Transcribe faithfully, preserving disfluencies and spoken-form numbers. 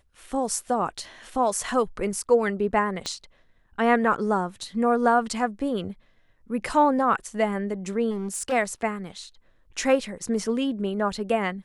False thought, false hope, and scorn be banished. I am not loved, nor loved have been. Recall not, then, the dreams scarce vanished. Traitors mislead me not again.